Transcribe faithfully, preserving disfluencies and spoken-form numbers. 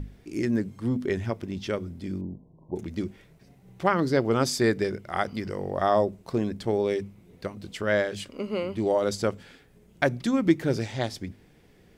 in the group and helping each other do what we do. Prime example, when I said that, I, you know, I'll clean the toilet, dump the trash, mm-hmm. do all that stuff, I do it because it has to be.